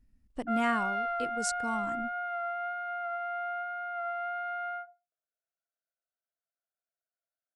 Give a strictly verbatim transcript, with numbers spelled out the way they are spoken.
but now it was gone.